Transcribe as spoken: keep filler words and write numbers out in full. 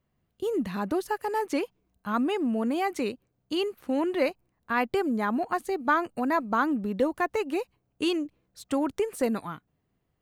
ᱤᱧ ᱫᱷᱟᱫᱚᱥ ᱟᱠᱟᱱᱟ ᱡᱮ ᱟᱢᱮᱢ ᱢᱚᱱᱮᱭᱟ ᱡᱮ ᱤᱧ ᱯᱷᱳᱱ ᱨᱮ ᱟᱭᱴᱮᱢ ᱧᱟᱢᱚᱜᱼᱟ ᱥᱮ ᱵᱟᱝ ᱚᱱᱟ ᱵᱟᱝ ᱵᱤᱰᱟᱹᱣ ᱠᱟᱛᱮᱫ ᱜᱮ ᱤᱧ ᱥᱴᱳᱨ ᱛᱮᱧ ᱥᱮᱱᱚᱜᱼᱟ ᱾